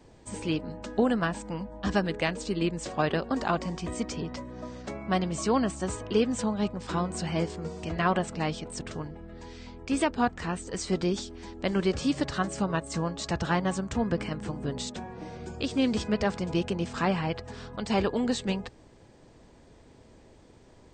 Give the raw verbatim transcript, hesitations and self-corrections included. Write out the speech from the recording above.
Das Leben ohne Masken, aber mit ganz viel Lebensfreude und Authentizität. Meine Mission ist es, lebenshungrigen Frauen zu helfen, genau das Gleiche zu tun. Dieser Podcast ist für dich, wenn du dir tiefe Transformation statt reiner Symptombekämpfung wünschst. Ich nehme dich mit auf den Weg in die Freiheit und teile ungeschminkt